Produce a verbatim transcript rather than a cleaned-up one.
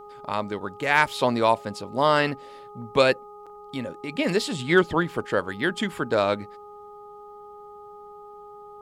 Um, there were gaffes on the offensive line. But, you know, again, this is year three for Trevor, year two for Doug.